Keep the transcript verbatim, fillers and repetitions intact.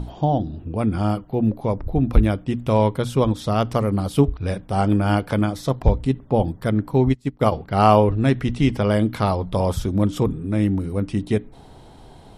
ห้องหัวหน้ากรมควบคุมพยาธิติดต่อกระทรวงสาธารณสุขและต่างนาคณะเฉพาะกิจป้องกันโควิด สิบเก้า กล่าวในพิธีแถลงข่าวต่อสื่อมวลชนในมื้อวันที่เจ็ด